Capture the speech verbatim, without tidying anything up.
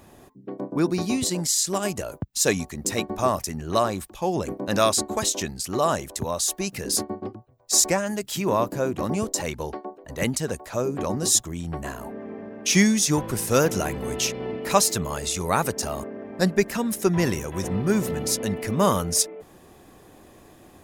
We'll be using Slido, so you can take part in live polling and ask questions live to our speakers. Scan the Q R code on your table and enter the code on the screen now. Choose your preferred language, customize your avatar, and become familiar with movements and commands